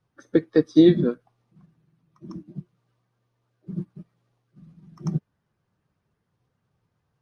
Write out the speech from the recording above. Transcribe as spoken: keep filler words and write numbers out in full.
expectative